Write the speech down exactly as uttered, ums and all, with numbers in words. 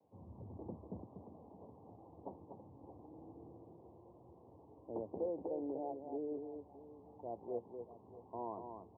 And the third thing you have to do is have this on.